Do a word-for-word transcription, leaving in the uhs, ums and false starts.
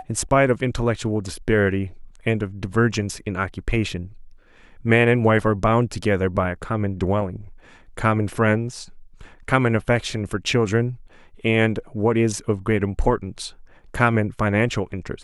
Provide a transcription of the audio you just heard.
In spite of intellectual disparity and of divergence in occupation, man and wife are bound together by a common dwelling, common friends, common affection for children, and, what is of great importance, common financial interests.